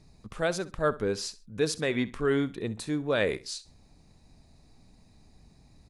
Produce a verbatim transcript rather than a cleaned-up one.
the present purpose, this may be proved in two ways.